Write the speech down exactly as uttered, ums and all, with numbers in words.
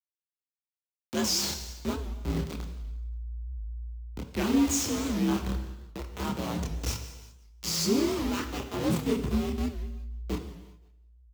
Das man ganze Nacht arbeitet, so lange aufgeblieben,